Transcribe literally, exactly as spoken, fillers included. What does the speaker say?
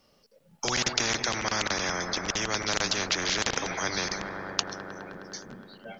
uwiteka mana yanjye niba naragenjeje umpane